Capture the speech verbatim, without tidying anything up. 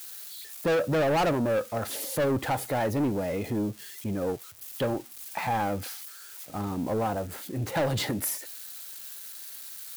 there, there a lot of them are, are faux tough guys anyway, who, you know, don't have um, a lot of intelligence.